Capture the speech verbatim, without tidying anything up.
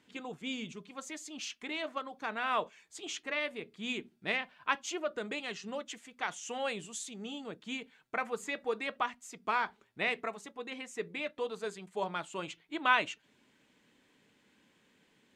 aqui no vídeo, que você se inscreva no canal, se inscreve aqui, né? Ativa também as notificações, o sininho aqui, para você poder participar, né? Para você poder receber todas as informações e mais.